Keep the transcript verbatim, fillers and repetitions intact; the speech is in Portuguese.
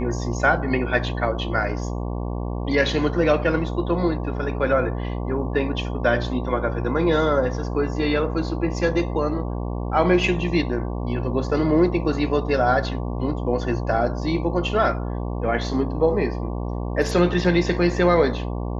assim, sabe? Meio radical demais. E achei muito legal que ela me escutou muito. Eu falei com ela, olha, eu tenho dificuldade de tomar café da manhã, essas coisas. E aí ela foi super se adequando ao meu estilo de vida. E eu tô gostando muito, inclusive voltei lá, tive muitos bons resultados e vou continuar. Eu acho isso muito bom mesmo. Essa sua nutricionista você conheceu aonde?